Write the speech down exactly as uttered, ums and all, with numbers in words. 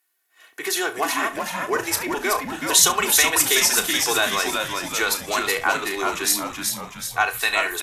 Because you're like, what happened? Where did these people go? There's so many famous cases of people that like just one day out of the blue, just out of thin air, just